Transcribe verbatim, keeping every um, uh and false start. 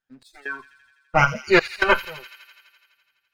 into um, eosinophils.